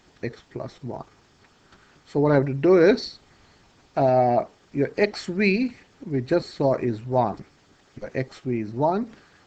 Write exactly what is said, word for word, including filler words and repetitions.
x plus one. So what I have to do is, uh, your xv we just saw is one. Your xv is one.